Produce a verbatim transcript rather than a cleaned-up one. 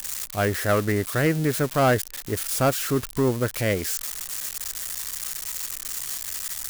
I shall be greatly surprised if such should prove the case.